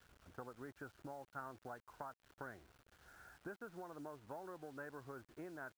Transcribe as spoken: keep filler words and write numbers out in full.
until it reaches small towns like Krotz Springs. This is one of the most vulnerable neighborhoods in that